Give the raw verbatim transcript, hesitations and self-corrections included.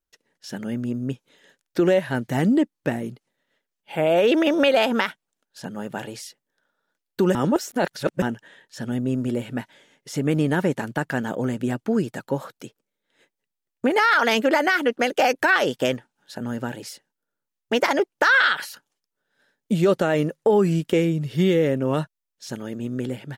sanoi Mimmi. Tulehan tänne päin. Hei, Mimmilehmä, sanoi varis. Tule hammastaksomaan, sanoi Mimmilehmä. Se meni navetan takana olevia puita kohti. Minä olen kyllä nähnyt melkein kaiken, sanoi varis. Mitä nyt taas? Jotain oikein hienoa, sanoi Mimmilehmä.